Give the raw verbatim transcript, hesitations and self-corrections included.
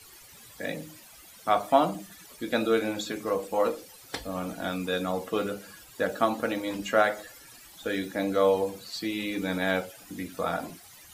Okay, have fun. You can do it in Silk Road fourth, so, and then I'll put the accompaniment track so you can go C, then F, B flat.